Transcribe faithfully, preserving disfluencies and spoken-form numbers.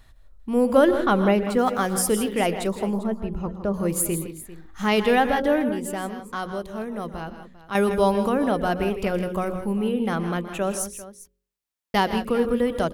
মোগল সাম্ৰাজ্য আঞ্চলিক ৰাজ্যসমূহত বিভক্ত হৈছিল; হায়দৰাবাদৰ নিজাম, আৱধৰ নৱাব আৰু বংগৰ নৱাবে তেওঁলোকৰ ভূমিৰ নামমাত্ৰ স্ব দাবী কৰিবলৈ তৎপৰ